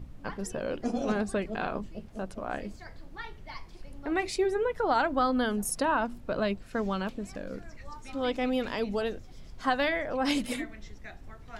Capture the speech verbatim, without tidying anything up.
episode. And I was like, oh, that's why. And like she was in like a lot of well-known stuff, but like for one episode. So like I mean I wouldn't Heather like